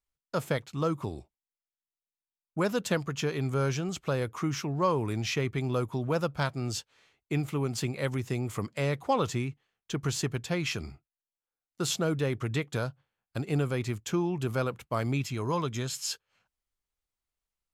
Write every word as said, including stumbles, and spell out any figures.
affect local. Weather temperature inversions play a crucial role in shaping local weather patterns, influencing everything from air quality to precipitation. The Snow Day Predictor, an innovative tool developed by meteorologists,